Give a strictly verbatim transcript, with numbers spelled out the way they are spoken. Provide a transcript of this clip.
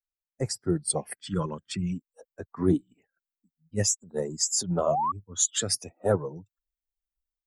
Experts of geology agree. Yesterday's tsunami was just a herald